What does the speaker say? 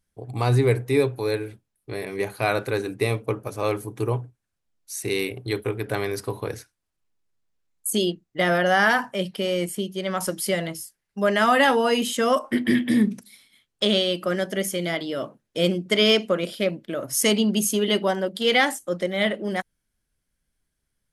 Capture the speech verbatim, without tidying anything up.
o más divertido poder eh, viajar a través del tiempo, el pasado, el futuro. Sí, yo creo que también escojo eso. Sí, la verdad es que sí, tiene más opciones. Bueno, ahora voy yo eh, con otro escenario. Entre, por ejemplo, ser invisible cuando quieras o tener una